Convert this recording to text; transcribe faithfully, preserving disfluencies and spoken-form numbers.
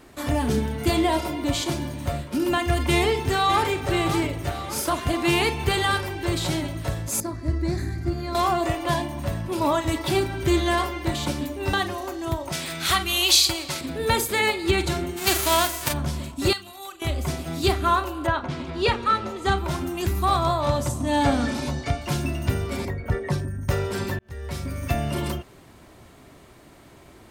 دلم بشه منو دلداری بده صاحب دلم بشه صاحب اختیار من مالک دلم بشه من اونو همیشه مثل یه جون میخواستم یه مونس یه همدم یه همزبون میخواستم